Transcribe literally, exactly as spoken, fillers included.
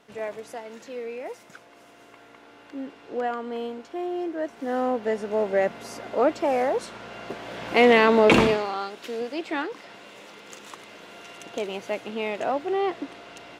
Driver's side interior. Well maintained with no visible rips or tears. And now moving you along to the trunk. Give me a second here to open it.